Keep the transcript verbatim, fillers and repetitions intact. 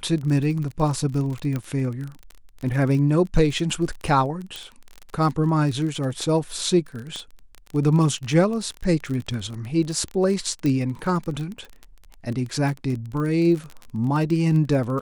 admitting the possibility of failure, and having no patience with cowards, compromisers, or self-seekers. With the most jealous patriotism, he displaced the incompetent and exacted brave, mighty endeavor